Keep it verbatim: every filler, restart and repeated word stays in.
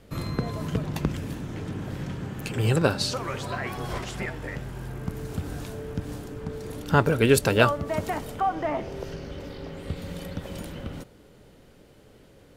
¿Qué mierdas? Solo está inconsciente. Ah, pero que yo está allá. ¿Dónde te escondes?